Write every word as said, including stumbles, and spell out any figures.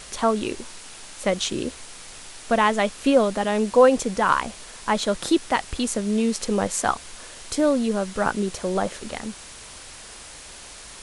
tell you," said she. "But as I feel that I am going to die, I shall keep that piece of news to myself, till you have brought me to life again."